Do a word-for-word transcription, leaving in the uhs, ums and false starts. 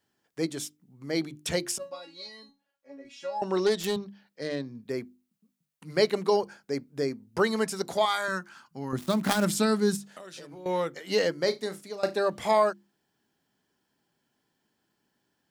They just maybe take somebody in and they show them religion and they make them go, they they bring them into the choir or some kind of service. Worship board. Yeah, make them feel like they're a part.